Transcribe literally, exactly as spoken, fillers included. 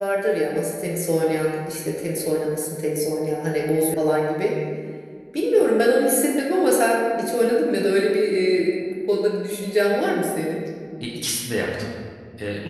vardır ya, masa tenisi oynayan, işte tenis oynamasın, tenis oynayan hani bozuyor falan gibi. Bilmiyorum, ben onu hissetmedim ama sen hiç oynadın mı ya da öyle bir e, bu konuda bir düşüncen var mı senin? E, ikisini de yaptım. E,